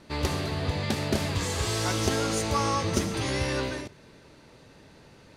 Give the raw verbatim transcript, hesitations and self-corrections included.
I just want to